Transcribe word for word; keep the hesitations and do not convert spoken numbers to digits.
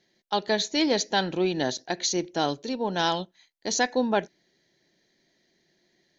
El castell està en ruïnes excepte el tribunal, que s'ha convertit